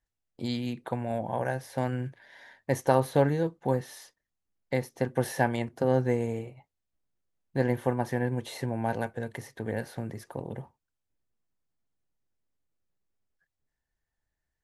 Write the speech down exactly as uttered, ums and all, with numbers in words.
y como ahora son estado sólido, pues este, el procesamiento de, de la información es muchísimo más rápido que si tuvieras un disco duro.